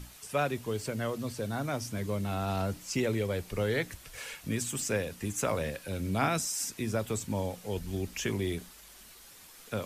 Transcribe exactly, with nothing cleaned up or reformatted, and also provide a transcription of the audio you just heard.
stvari koje se ne odnose na nas, nego na cijeli ovaj projekt, nisu se ticale nas i zato smo odlučili